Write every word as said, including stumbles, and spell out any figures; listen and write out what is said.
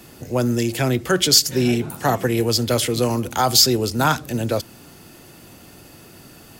When the county purchased the property, it was industrial zoned. Obviously, it was not an industrial.